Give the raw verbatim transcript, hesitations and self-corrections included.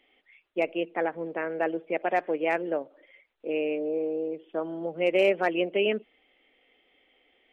Y aquí está la Junta de Andalucía para apoyarlo. Eh, son mujeres valientes y